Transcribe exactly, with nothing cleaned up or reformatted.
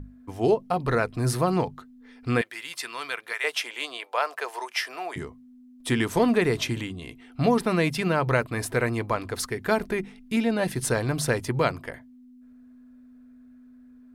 Во обратный звонок. Наберите номер горячей линии банка вручную. Телефон горячей линии можно найти на обратной стороне банковской карты или на официальном сайте банка.